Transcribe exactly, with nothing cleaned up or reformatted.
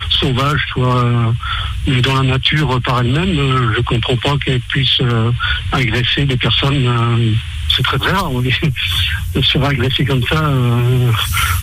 sauvage, soit euh, dans la nature par elle-même, euh, je ne comprends pas qu'elle puisse euh, agresser des personnes. Euh, c'est très très rare, on se faire agresser comme ça. Euh,